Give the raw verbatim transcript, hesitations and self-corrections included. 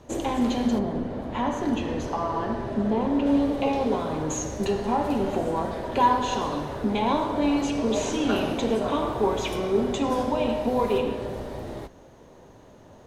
Ladies and gentlemen, passengers on Mandarin Airlines departing for Kaohsiung, now please proceed to the concourse room to await boarding.